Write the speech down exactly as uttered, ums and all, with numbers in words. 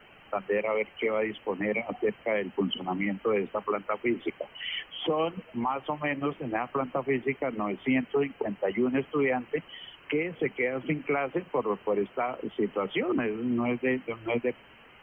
Santander a ver qué va a disponer acerca del funcionamiento de esta planta física. Son más o menos en esa planta física novecientos cincuenta y uno estudiantes que se quedan sin clases por, por esta situación. No es de, no es de